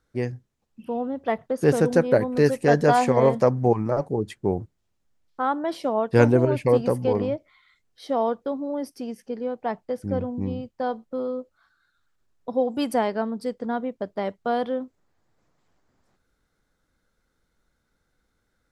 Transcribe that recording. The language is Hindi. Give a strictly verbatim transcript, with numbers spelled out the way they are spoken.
ये वो मैं प्रैक्टिस तो इससे अच्छा करूंगी, वो मुझे प्रैक्टिस किया, जब पता श्योर है। हो तब बोलना कोच को। हाँ मैं श्योर जब तो हंड्रेड हूँ परसेंट उस श्योर हो चीज तब के बोलो। लिए। श्योर तो हूँ इस चीज के लिए, और प्रैक्टिस हम्म हम्म। करूंगी तब हो भी जाएगा, मुझे इतना भी पता है। पर